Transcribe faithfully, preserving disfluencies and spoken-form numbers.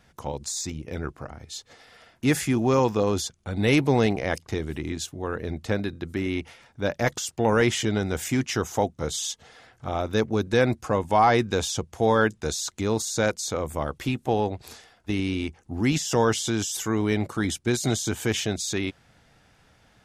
called C Enterprise. If you will, those enabling activities were intended to be the exploration and the future focus uh, that would then provide the support, the skill sets of our people, the resources through increased business efficiency.